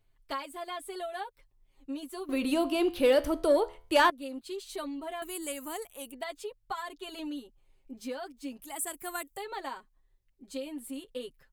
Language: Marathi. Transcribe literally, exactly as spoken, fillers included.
काय झालं असेल ओळख? मी जो व्हिडिओ गेम खेळत होतो त्या गेमची शंभरावी लेव्हल एकदाची पार केली मी. जग जिंकल्यासारखं वाटतंय मला. जेन झी एक